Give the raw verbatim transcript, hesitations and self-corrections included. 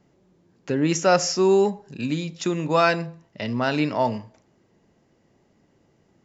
Teresa Hsu Lee Choon Guan and Mylene Ong